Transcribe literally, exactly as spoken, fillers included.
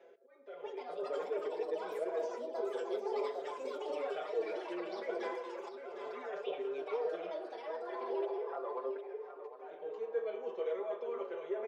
¿Con quién tengo el gusto? Le ruego a todos los que nos llamen.